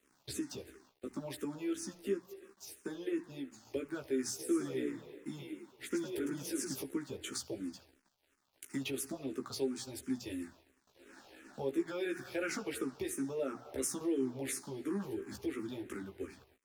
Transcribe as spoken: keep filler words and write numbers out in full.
университет. Потому что университет столетней богатой истории и что-нибудь про медицинский факультет, что вспомнить? Я что вспомнил, только солнечное сплетение. Вот, и говорит, хорошо бы, чтобы песня была про суровую мужскую дружбу и в то же время про любовь.